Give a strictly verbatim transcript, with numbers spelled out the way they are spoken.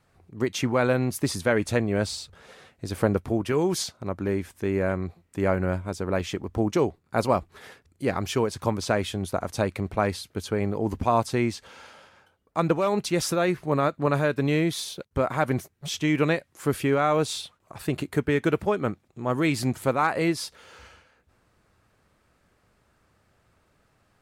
Richie Wellens, this is very tenuous, is a friend of Paul Jewell's, and I believe the um, the owner has a relationship with Paul Jewell as well. Yeah, I'm sure it's a conversations that have taken place between all the parties. Underwhelmed yesterday when I when I heard the news, but having stewed on it for a few hours, I think it could be a good appointment. My reason for that is